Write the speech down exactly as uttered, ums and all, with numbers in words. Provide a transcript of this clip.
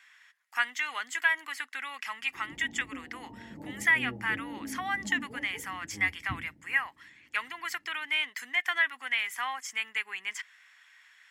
광주 원주 간 고속도로 경기 광주 쪽으로도 공사 여파로 서원주 부근에서 지나기가 어렵고요. 영동고속도로는 둔내터널 부근에서 진행되고 있는 차...